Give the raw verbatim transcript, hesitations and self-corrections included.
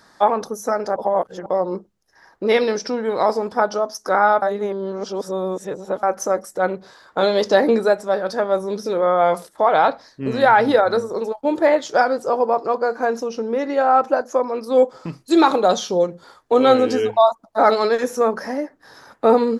Auch interessant, da brauche ich ähm, neben dem Studium auch so ein paar Jobs gehabt, neben Schusses, jetzt ist der Fahrzeugs, dann haben wir mich da hingesetzt, war ich auch teilweise so ein bisschen überfordert. Und so, ja, hier, das ist Mhm. unsere Homepage, wir haben jetzt auch überhaupt noch gar keine Social Media Plattform und so, sie machen das schon. Und Oh dann sind die so je. rausgegangen und ich so, okay.